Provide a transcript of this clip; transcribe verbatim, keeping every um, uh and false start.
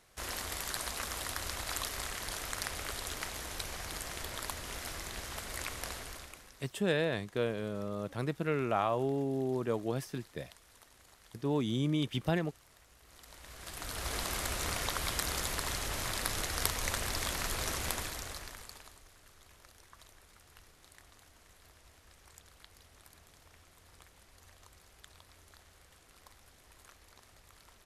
애초에 그러니까 어, 당대표를 나오려고 했을 때도 이미 비판의 목